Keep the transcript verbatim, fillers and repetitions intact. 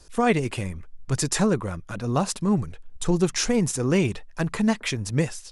Friday came, but a telegram at the last moment told of trains delayed and connections missed.